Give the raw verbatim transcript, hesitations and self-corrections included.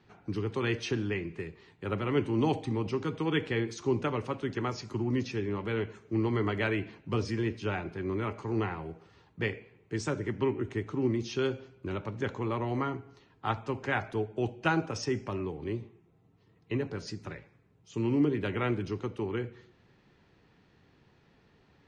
un giocatore eccellente, era veramente un ottimo giocatore che scontava il fatto di chiamarsi Krunic e di non avere un nome magari brasileggiante, non era Krunau. Beh, pensate che, che Krunic nella partita con la Roma ha toccato ottantasei palloni e ne ha persi tre. Sono numeri da grande giocatore.